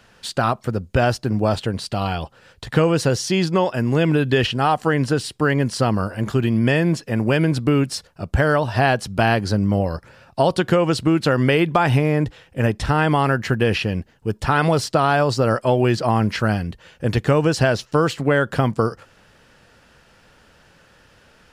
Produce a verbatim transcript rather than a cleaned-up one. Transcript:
stop for the best in Western style. Tecovas has seasonal and limited edition offerings this spring and summer, including men's and women's boots, apparel, hats, bags, and more. All Tecovas boots are made by hand in a time-honored tradition with timeless styles that are always on trend. And Tecovas has first wear comfort